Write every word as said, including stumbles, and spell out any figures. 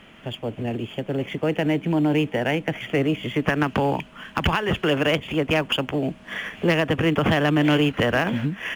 Θα σου πω την αλήθεια, το λεξικό ήταν έτοιμο νωρίτερα, οι καθυστερήσεις ήταν από, από άλλες πλευρές, γιατί άκουσα που λέγατε πριν το θέλαμε νωρίτερα. Mm-hmm.